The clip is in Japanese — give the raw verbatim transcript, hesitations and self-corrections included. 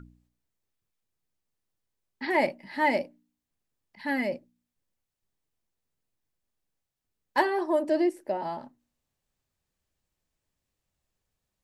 はい、はい、はい。ああ、本当ですか？